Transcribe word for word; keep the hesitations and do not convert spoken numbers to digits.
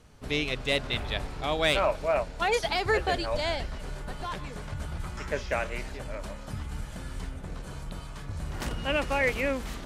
being a dead ninja. Oh wait. Oh well. Why is everybody dead? I got you. Because God hates you. I don't know. I'm gonna fire you.